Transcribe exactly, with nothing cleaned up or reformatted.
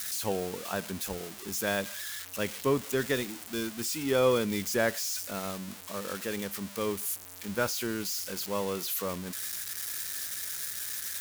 told I've been told is that like both they're getting the, the C E O and the execs um, are, are getting it from both investors as well as from